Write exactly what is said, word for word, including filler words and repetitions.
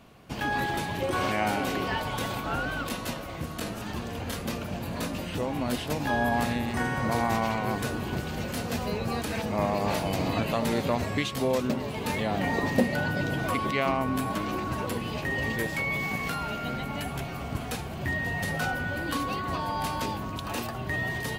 Ayan. Somay, somay. Mga uh, ano tawag ito? Fishball. Ayan. Ikyam. Yes.